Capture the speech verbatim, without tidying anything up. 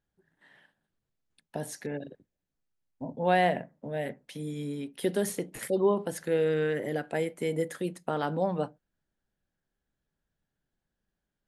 Parce que, ouais, ouais. Puis Kyoto, c'est très beau parce que elle n'a pas été détruite par la bombe.